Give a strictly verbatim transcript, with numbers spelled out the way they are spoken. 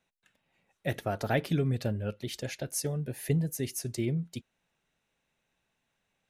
Etwa drei Kilometer nördlich der Station befindet sich zudem die